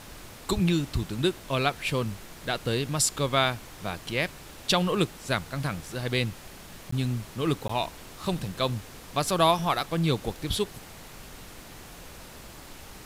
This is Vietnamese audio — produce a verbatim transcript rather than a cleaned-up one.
cũng như Thủ tướng Đức Olaf Scholz đã tới Moscow và Kiev trong nỗ lực giảm căng thẳng giữa hai bên. Nhưng nỗ lực của họ không thành công và sau đó họ đã có nhiều cuộc tiếp xúc